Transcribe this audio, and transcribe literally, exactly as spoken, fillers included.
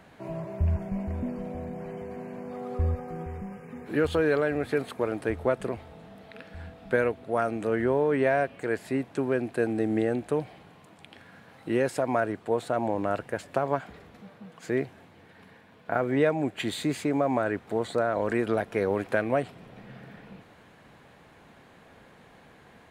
Yo soy del año mil novecientos cuarenta y cuatro, pero cuando yo ya crecí tuve entendimiento y esa mariposa monarca estaba, ¿sí? Había muchísima mariposa, la que ahorita no hay.